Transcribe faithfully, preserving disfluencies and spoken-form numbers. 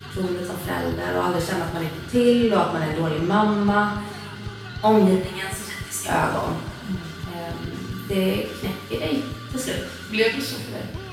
förtroende som förälder och aldrig känna att man inte till och att man är en dålig mamma. Omgivningens kritiska ögon. Mm. Det knäcker dig till slut. Blev det så för dig?